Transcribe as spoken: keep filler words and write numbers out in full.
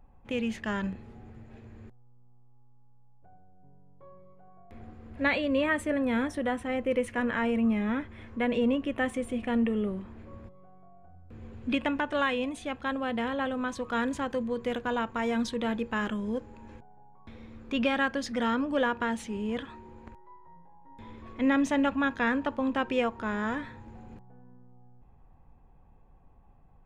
tiriskan. Nah, ini hasilnya sudah saya tiriskan airnya, dan ini kita sisihkan dulu. Di tempat lain siapkan wadah, lalu masukkan satu butir kelapa yang sudah diparut, tiga ratus gram gula pasir, enam sendok makan tepung tapioka,